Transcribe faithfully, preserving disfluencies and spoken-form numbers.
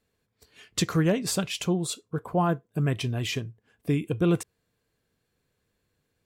To create such tools required imagination, the ability